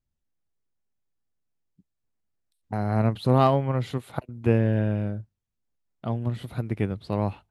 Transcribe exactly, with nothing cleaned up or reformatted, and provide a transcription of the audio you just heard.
انا بصراحة اول مرة اشوف حد اول مرة اشوف حد كده بصراحة.